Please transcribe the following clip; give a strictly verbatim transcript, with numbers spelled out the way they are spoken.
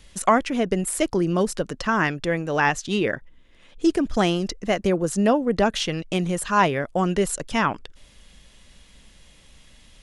Archer had been sickly most of the time during the last year. He complained that there was no reduction in his hire on this account.